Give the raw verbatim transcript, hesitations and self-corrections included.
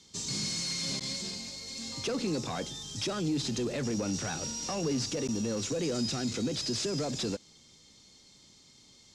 Joking apart, John used to do everyone proud, always getting the meals ready on time for Mitch to serve up to them.